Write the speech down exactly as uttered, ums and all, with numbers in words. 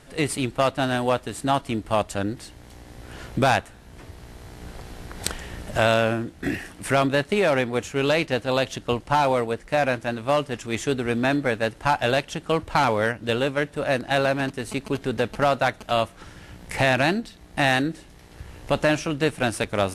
is important and what is not important. But uh, from the theorem which related electrical power with current and voltage, we should remember that pa electrical power delivered to an element is equal to the product of current and potential difference across